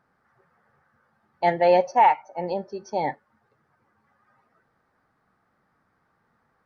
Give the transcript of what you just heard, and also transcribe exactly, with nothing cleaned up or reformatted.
and they attacked an empty tent.